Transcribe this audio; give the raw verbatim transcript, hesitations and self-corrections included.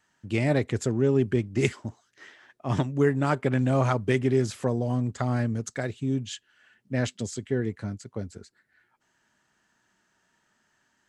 gigantic. It's a really big deal. Um, we're not going to know how big it is for a long time. It's got huge national security consequences.